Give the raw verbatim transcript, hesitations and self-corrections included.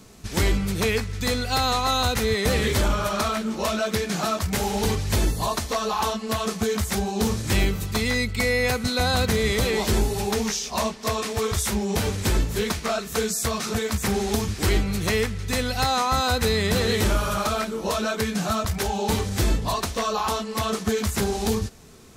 ونهد الأعادي رجال ولا بنهاب موت، أبطال عالنار بنفوت، نفديك يا بلادي وحوش أبطال وأسود، في جبال في الصخر نفوت، ونهد الأعادي رجال ولا بنهاب موت، أبطال عالنار بنفوت.